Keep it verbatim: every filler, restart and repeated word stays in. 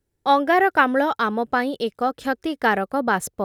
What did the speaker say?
ଅଙ୍ଗାରକାମ୍ଳ ଆମ ପାଇଁ ଏକ କ୍ଷତିକାରକ ବାଷ୍ପ ।